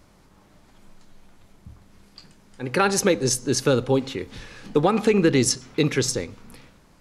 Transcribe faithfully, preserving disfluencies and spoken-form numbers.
And can I just make this, this further point to you? The one thing that is interesting